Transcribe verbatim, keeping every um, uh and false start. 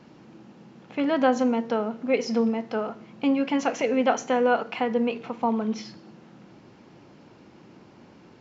failure doesn't matter, grades don't matter, and you can succeed without stellar academic performance.